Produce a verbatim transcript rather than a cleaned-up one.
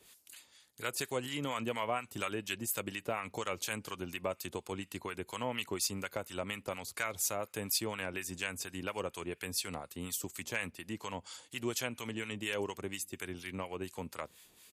Grazie Quaglino, andiamo avanti. La legge di stabilità ancora al centro del dibattito politico ed economico. I sindacati lamentano scarsa attenzione alle esigenze di lavoratori e pensionati. Insufficienti, dicono, i duecento milioni di euro previsti per il rinnovo dei contratti.